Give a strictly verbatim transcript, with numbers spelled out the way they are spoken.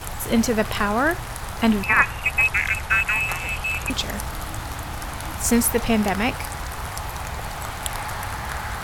into the power and future. Since the pandemic,